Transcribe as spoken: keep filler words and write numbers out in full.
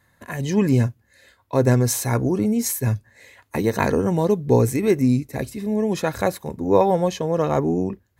عجولیم، آدم صبوری نیستم. اگه قرار ما رو بازی بدی تکلیف ما رو مشخص کن، بگو آقا ما شما رو قبول